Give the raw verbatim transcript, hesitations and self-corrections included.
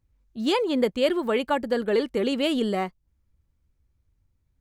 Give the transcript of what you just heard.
ஏன் இந்த தேர்வு வழிகாட்டுதல்களில் தெளிவே இல்ல?